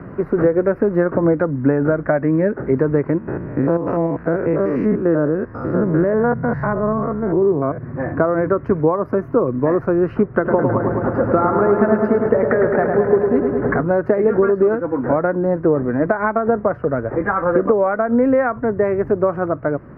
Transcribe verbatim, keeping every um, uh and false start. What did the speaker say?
কিছু জ্যাকেট আছে যেরকম এটা ব্লেজার কাটিং এর, এটা দেখেন কারণ এটা হচ্ছে বড় সাইজ, তো বড় সাইজের শিপটা কম হয়। তো আমরা এখানে শিপটা একটা স্যাম্পল করছি, আপনারা চাইলে গরু দিয়ে অর্ডার নিতে পারবেন। এটা আট হাজার পাঁচশো টাকা, কিন্তু অর্ডার নিলে আপনার দেখা গেছে দশ হাজার টাকা।